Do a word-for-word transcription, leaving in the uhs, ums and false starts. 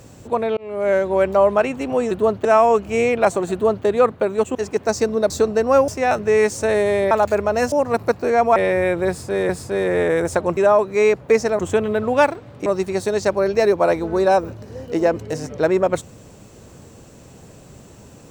Con el eh, gobernador marítimo y tú han enterado que la solicitud anterior perdió su... es que está haciendo una opción de nuevo de ese, a la permanencia respecto, digamos, eh, de, ese, ese, de ese aconditado que pese la resolución en el lugar y notificación hecha por el diario para que pudiera ella, la misma persona